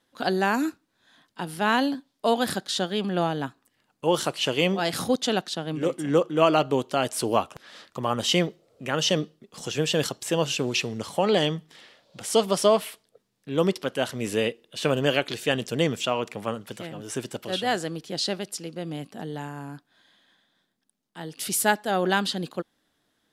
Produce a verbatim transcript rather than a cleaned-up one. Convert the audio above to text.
עלה, אבל אורך הקשרים לא עלה. אורך הקשרים... או האיכות של הקשרים לא, בעצם. לא, לא עלה באותה צורה. כלומר, אנשים, גם שהם חושבים שהם מחפשים משהו שהוא, שהוא נכון להם, בסוף בסוף לא מתפתח מזה. עכשיו אני אומר רק לפי הנתונים, אפשר עוד כמובן להתפתח כן. גם, זה יוסיף את הפרשנות. אתה יודע, זה מתיישב אצלי באמת על, ה... על תפיסת העולם שאני כל...